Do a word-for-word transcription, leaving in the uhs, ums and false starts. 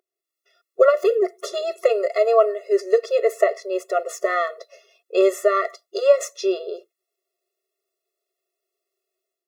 Well, I think the key thing that anyone who's looking at this sector needs to understand is that E S G